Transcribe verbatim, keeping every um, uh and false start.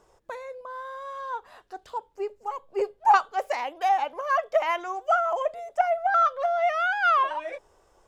เป้งมากกระทบวิบวับวิบวับกับแสงแดดมากแกรู้เปล่าดีใจมากเลยอ่ะ